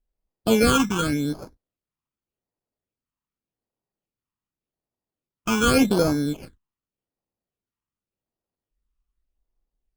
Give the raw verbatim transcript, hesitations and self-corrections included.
Arabian, Arabian.